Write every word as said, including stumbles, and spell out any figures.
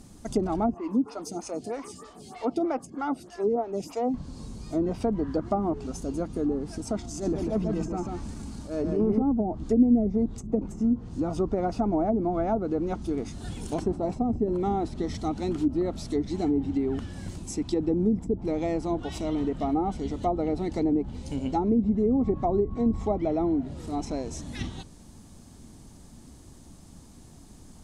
Ok, normal, c'est nous qui sommes censés être X. Automatiquement, vous créez un effet, un effet de, de pente, c'est-à-dire que c'est ça que je disais, le fleuve il descend. Euh, les gens vont déménager petit à petit leurs opérations à Montréal et Montréal va devenir plus riche. Bon, c'est essentiellement ce que je suis en train de vous dire puis ce que je dis dans mes vidéos. C'est qu'il y a de multiples raisons pour faire l'indépendance et je parle de raisons économiques. Mm-hmm. Dans mes vidéos, j'ai parlé une fois de la langue française.